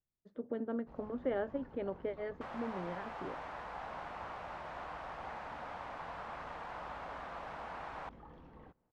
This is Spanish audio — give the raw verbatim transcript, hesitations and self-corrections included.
Tú cuéntame cómo se hace y que no quede así como muy ácido.